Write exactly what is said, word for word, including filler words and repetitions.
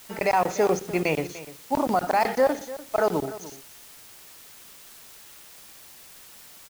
crear els seus primers curtmetratges per adults.